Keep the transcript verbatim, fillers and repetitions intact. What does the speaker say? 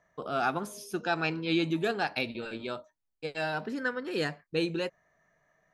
Uh, abang suka main yoyo juga nggak? Eh yoyo, ya, apa sih namanya ya? Beyblade.